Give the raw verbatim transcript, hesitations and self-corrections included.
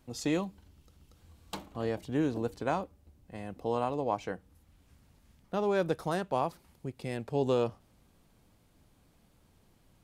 the seal. All you have to do is lift it out and pull it out of the washer. Now that we have the clamp off, we can pull the